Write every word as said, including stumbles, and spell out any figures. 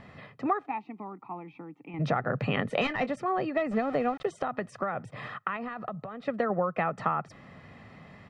to more fashion-forward collared shirts and jogger pants. And I just want to let you guys know they don't just stop at scrubs. I have a bunch of their workout tops.